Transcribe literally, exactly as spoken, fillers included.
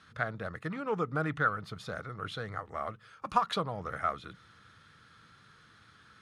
pandemic. And you know that many parents have said and are saying out loud, a pox on all their houses.